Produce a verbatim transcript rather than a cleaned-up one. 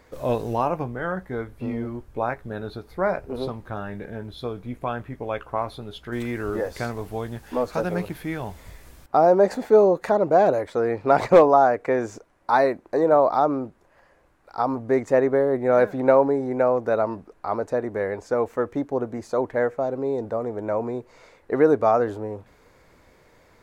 A lot of America view mm-hmm. black men as a threat mm-hmm. of some kind, and so do you find people like crossing the street or yes. kind of avoiding you? Most How'd definitely. that make you feel? Uh, it makes me feel kind of bad, actually. Not gonna lie, because I, you know, I'm, I'm a big teddy bear. You know, yeah. if you know me, you know that I'm, I'm a teddy bear, and so for people to be so terrified of me and don't even know me, it really bothers me.